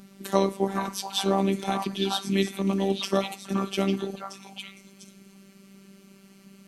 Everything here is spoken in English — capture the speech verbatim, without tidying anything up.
Colorful hats surrounding packages made from an old truck in the jungle.